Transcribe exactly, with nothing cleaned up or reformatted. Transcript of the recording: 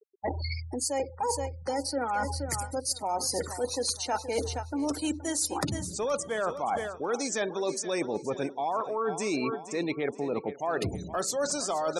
and say, oh, say that's enough, that's enough, let's toss it, let's just chuck it, chuck and we'll keep this one. So let's verify. Were these envelopes labeled with an R or a D to indicate a political party? Our sources are the